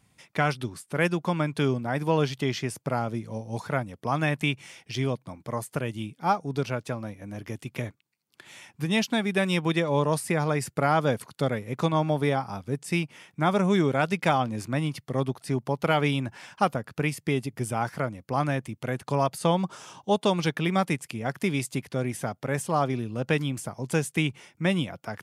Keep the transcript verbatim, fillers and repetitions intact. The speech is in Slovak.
Každú stredu komentujú najdôležitejšie správy o ochrane planéty, životnom prostredí a udržateľnej energetike. Dnešné vydanie bude o rozsiahlej správe, v ktorej ekonómovia a vedci navrhujú radikálne zmeniť produkciu potravín a tak prispieť k záchrane planéty pred kolapsom, o tom, že klimatickí aktivisti, ktorí sa preslávili lepením sa o cesty, menia taktiku